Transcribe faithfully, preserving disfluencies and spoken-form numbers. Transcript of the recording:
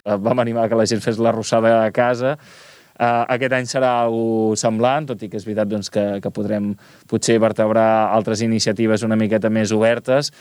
vam animar que la gent fes la rossada a casa. Uh, aquest any serà algo semblant, tot i que és veritat doncs, que, que podrem potser vertebrar altres iniciatives una miqueta més obertes,